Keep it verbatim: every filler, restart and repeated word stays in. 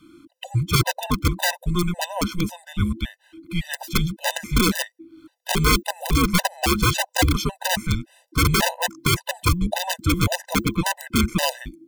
तुमच्या कुणाने मला आश्वासन दिले होते की एक्सचेंज पॉलिसी आहे, पण तुम्हाला जर माझ्या शब्दावर शंका असेल तर मला आजच तुमच्या दुकानाच्या व्यवस्थापकाला भेटायचं आहे.